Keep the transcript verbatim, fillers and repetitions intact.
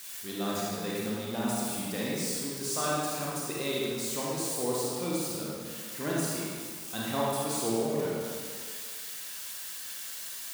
Realizing that they can only last a few days, we've decided to come to the aid of the strongest force opposed to them, Kerensky, and help to restore order.